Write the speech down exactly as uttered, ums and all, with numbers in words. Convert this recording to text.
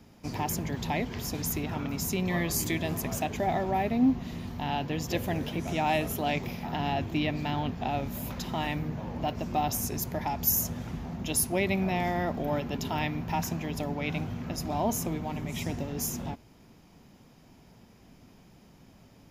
passenger type, so to see how many seniors, students, et cetera are riding. Uh, there's different K P Is like uh, the amount of time that the bus is perhaps just waiting there, or the time passengers are waiting as well. So we want to make sure those uh,